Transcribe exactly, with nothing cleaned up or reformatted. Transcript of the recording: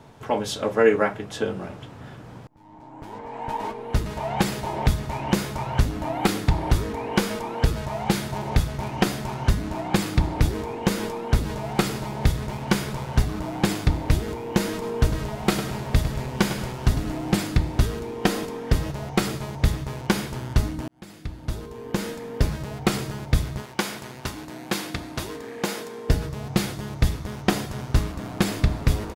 promise a very rapid turnaround.